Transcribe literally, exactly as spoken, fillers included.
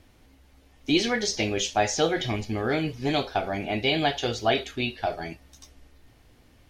These were distinguished by Silvertone's maroon vinyl covering and Danelectro's light tweed covering.